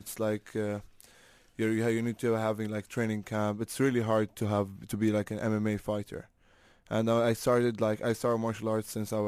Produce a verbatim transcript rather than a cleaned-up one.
It's like uh, you're, you need to having like training camp. It's really hard to have to be like an M M A fighter. And uh, I started like I started martial arts since I was